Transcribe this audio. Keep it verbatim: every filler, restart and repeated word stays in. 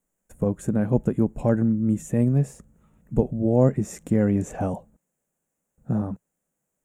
folks, and I hope that you'll pardon me saying this, but war is scary as hell. Um,